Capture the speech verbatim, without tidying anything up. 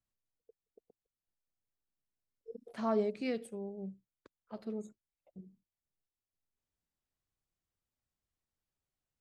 다 얘기해줘. 다 들어줘.